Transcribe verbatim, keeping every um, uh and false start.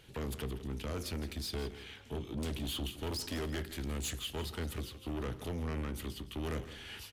Planska dokumentacija, neki, se, neki su sportski objekti, znači sportska infrastruktura, komunalna infrastruktura